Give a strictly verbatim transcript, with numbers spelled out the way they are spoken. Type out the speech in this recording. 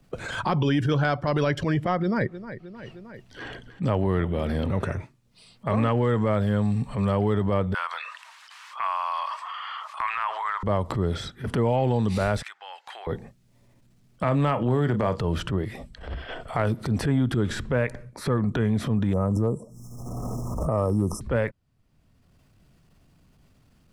I believe he'll have probably like twenty-five tonight. Tonight, tonight, tonight. Not worried about him. Okay. I'm not worried about him. I'm not worried about Devin. Uh, I'm not worried about Chris. If they're all on the basketball court, I'm not worried about those three. I continue to expect certain things from DeAndre. Uh, you expect